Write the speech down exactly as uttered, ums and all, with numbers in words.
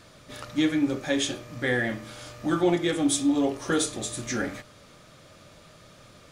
Giving the patient barium, we're going to give them some little crystals to drink.